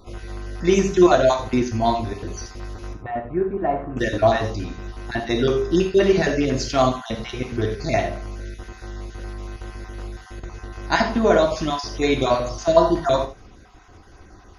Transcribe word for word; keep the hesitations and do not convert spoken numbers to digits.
Please do adopt these mongrels. They are utilizing their loyalty and they look equally healthy and strong when taken with care. Add to adoption of stray dogs, Salty Dog